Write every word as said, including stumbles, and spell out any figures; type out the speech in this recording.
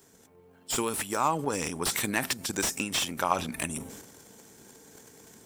So if Yahweh was connected to this ancient God in any way,